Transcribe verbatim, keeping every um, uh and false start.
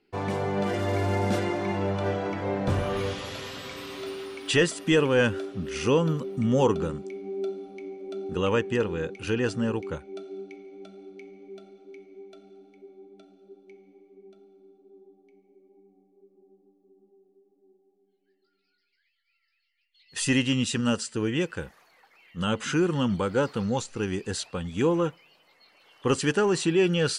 Часть первая. Джон Морган. Глава первая. Железная рука. В середине семнадцатого века на обширном, богатом острове Эспаньола процветало селение с